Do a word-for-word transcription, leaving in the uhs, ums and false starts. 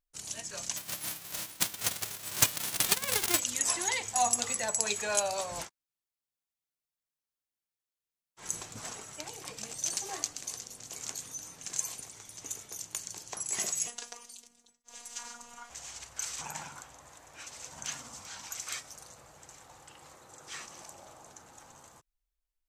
Let's go. Get used to it. Oh, look at that boy go.